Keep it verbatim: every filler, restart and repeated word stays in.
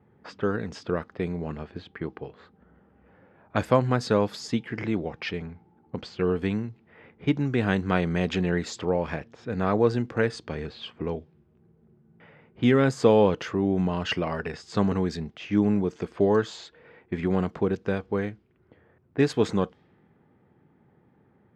master instructing one of his pupils. I found myself secretly watching, observing, hidden behind my imaginary straw hat, and I was impressed by his flow. Here I saw a true martial artist, someone who is in tune with the force, if you want to put it that way. This was not